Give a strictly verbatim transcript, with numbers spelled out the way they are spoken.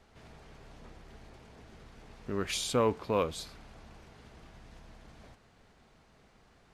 We were so close.